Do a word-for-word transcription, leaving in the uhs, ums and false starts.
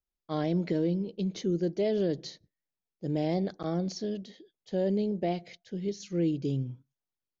"I'm going into the desert," the man answered, turning back to his reading.